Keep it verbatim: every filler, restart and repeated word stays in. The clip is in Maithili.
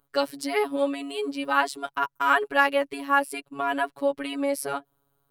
कफजेह होमिनिन जीवाश्म आ आन प्रागैतिहासिक मानव खोपड़ीमे सँ